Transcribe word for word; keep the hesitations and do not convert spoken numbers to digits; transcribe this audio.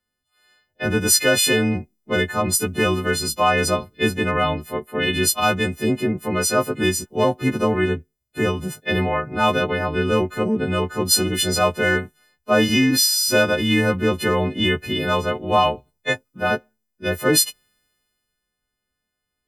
And the discussion when it comes to build versus buy has been around for, for ages. I've been thinking, for myself at least, well, people don't really build anymore. Now that we have the low-code and no-code solutions out there. But you said that you have built your own E R P, and I was like, wow, that, that first